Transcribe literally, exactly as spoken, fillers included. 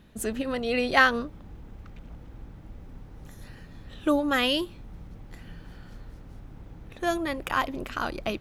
ซื้อพิมพ์วันนี้หรือยังรู้ไหมเรื่องนั้นกลายเป็นข่าวใหญ่